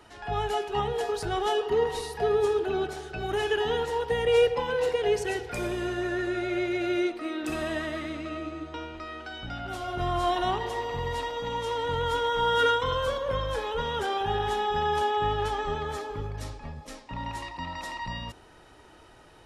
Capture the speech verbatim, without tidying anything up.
Vaevalt valguslaval kustunud, mured, rõõmud, eripalgelised kõigil meil. La la la, la la la la.